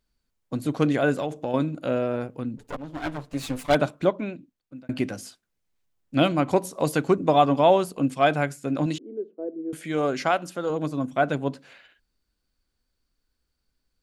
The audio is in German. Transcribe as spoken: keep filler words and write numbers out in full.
Und so konnte ich alles aufbauen. Äh, und da muss man einfach sich am Freitag blocken und dann geht das. Ne? Mal kurz aus der Kundenberatung raus und freitags dann auch nicht E-Mails schreiben hier für Schadensfälle oder irgendwas, sondern Freitag wird